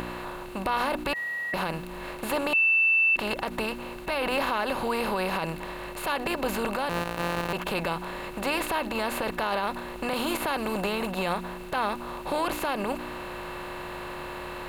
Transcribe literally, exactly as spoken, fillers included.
ਬਾਹਰ ਪਏ ਹਨ, ਜ਼ਮੀਨ ਕੇ ਅਤੇ ਭੈੜੇ ਹਾਲ ਹੋਏ ਹੋਏ ਹਨ। ਸਾਡੇ ਬਜ਼ੁਰਗਾਂ ਦੇਖੇਗਾ, ਜੇ ਸਾਡੀਆਂ ਸਰਕਾਰਾਂ ਨਹੀਂ ਸਾਨੂੰ ਦੇਣਗੀਆਂ ਤਾਂ ਹੋਰ ਸਾਨੂੰ